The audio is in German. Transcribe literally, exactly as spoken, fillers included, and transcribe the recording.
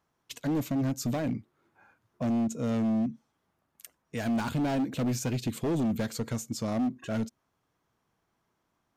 angefangen hat zu weinen. Und ähm, ja, im Nachhinein, glaube ich, ist er richtig froh, so einen Werkzeugkasten zu haben. Klar,